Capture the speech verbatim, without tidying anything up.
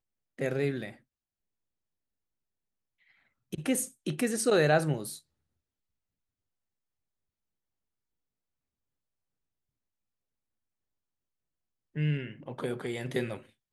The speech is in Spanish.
Terrible. ¿Y qué es, y qué es eso de Erasmus? Mm, ok, ok, ya entiendo.